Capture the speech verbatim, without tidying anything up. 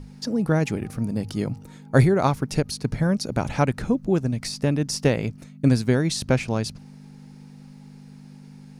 recently graduated from the N I C U, are here to offer tips to parents about how to cope with an extended stay in this very specialized